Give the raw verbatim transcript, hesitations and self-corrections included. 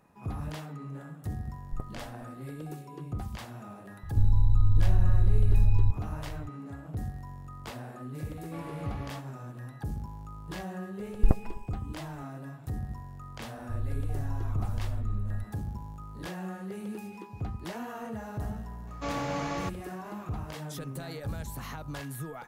شتاية ماش سحاب منزوع